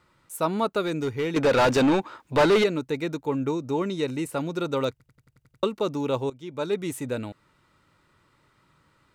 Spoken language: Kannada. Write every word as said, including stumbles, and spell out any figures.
ಸಮ್ಮತವೆಂದು ಹೇಳಿದ ರಾಜನು ಬಲೆಯನ್ನು ತೆಗೆದುಕೊಂಡು ದೋಣಿಯಲ್ಲಿ ಸಮುದ್ರದೊಳಕ್ಕೆ ಸ್ವಲ್ಪ ದೂರ ಹೋಗಿ ಬಲೆ ಬೀಸಿದನು.